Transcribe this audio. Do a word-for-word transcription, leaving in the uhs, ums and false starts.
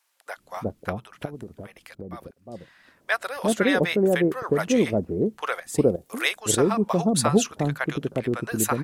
D'accord. Tavuk durtat, Medical Babad. මෙතර ඔස්ට්‍රේලියාවේ federal රජයේ පුරවැසි රේගු සහ බහුසංස්කෘතික කටයුතු පිළිබඳ සහ